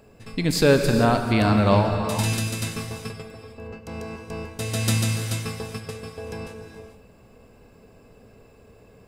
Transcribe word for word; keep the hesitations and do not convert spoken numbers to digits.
You can set it to not be on at all.